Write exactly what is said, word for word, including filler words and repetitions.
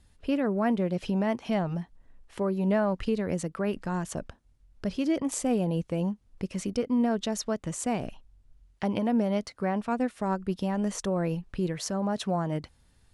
Peter wondered if he meant him, for you know Peter is a great gossip. But he didn't say anything, because he didn't know just what to say. And in a minute, Grandfather Frog began the story Peter so much wanted.